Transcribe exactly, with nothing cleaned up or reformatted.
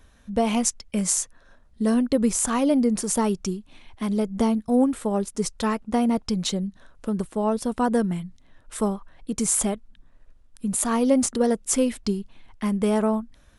Best is learn to be silent in society and let thine own faults distract thine attention from the faults of other men. For it is said, in silence dwelleth safety, and thereon